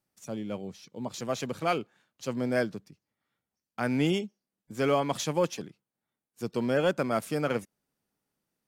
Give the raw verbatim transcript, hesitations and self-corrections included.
עשה לי לראש, או מחשבה שבכלל עכשיו מנהלת אותי. אני, זה לא המחשבות שלי. זאת אומרת, המאפיין הרביעי